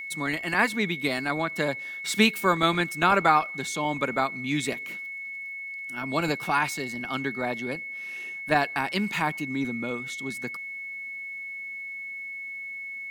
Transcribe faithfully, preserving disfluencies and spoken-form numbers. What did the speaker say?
this morning. And as we begin, I want to speak for a moment, not about the psalm, but about music. Um, one of the classes in undergraduate that uh, impacted me the most was the